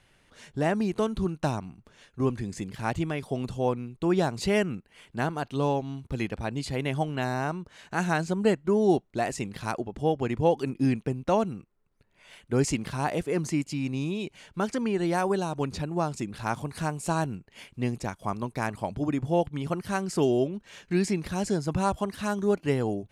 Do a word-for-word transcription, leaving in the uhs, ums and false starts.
และมีต้นทุนต่ำรวมถึงสินค้าที่ไม่คงทนตัวอย่างเช่นน้ำอัดลมผลิตภัณฑ์ที่ใช้ในห้องน้ำอาหารสำเร็จรูปและสินค้าอุปโภคบริโภคอื่นๆเป็นต้นโดยสินค้า เอฟ เอ็ม ซี จี นี้มักจะมีระยะเวลาบนชั้นวางสินค้าค่อนข้างสั้นเนื่องจากความต้องการของผู้บริโภคมีค่อนข้างสูงหรือสินค้าเสื่อมสภาพค่อนข้างรวดเร็ว